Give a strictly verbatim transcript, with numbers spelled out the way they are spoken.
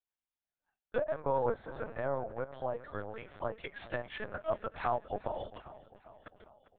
The embolus is a narrow whip-like relief-like extension of the palpal bulb.